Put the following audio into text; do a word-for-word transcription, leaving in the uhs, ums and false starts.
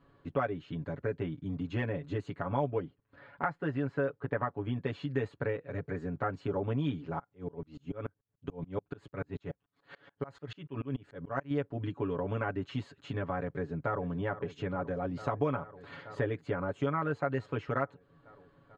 viitoarei și interpretei indigene Jessica Mauboy. Astăzi însă câteva cuvinte și despre reprezentanții României la Eurovision două mii optsprezece. La sfârșitul lunii februarie, publicul român a decis cine va reprezenta România pe scena de la Lisabona. Selecția națională s-a desfășurat